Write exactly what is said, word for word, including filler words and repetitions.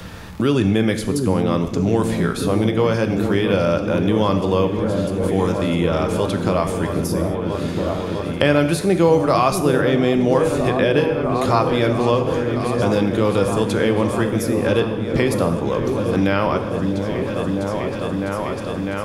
really mimics what's going on with the morph here. So I'm going to go ahead and create a, a new envelope for the uh, filter cutoff frequency. And I'm just going to go over to oscillator A main morph, hit edit, copy envelope, and then go to filter A one frequency, edit, paste envelope. And now I